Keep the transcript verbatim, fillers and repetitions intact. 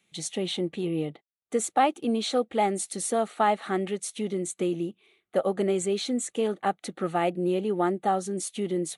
registration period. Despite initial plans to serve five hundred students daily, the organization scaled up to provide nearly one thousand students